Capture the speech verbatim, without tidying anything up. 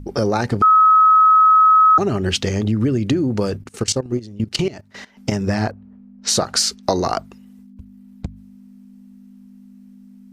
a lack of want to understand. You really do, but for some reason you can't. And that sucks a lot.